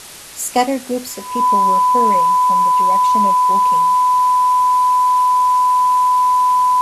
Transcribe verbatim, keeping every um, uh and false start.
Scattered groups of people were hurrying from the direction of Woking.